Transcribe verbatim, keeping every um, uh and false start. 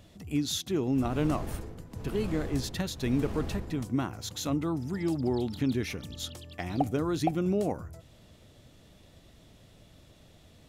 is still not enough. Dräger is testing the protective masks under real-world conditions. And there is even more.